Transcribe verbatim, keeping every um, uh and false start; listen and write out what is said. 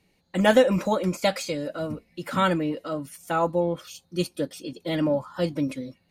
Another important sector of economy of Thalberg District is animal husbandry.